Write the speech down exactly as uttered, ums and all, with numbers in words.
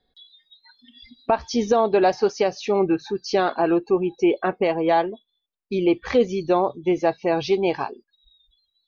Partisan de l'association de soutien à l'autorité impériale, il est président des Affaires générales.